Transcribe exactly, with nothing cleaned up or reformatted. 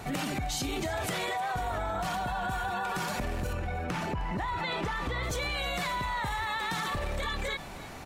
She does it all. Loving Doctor G.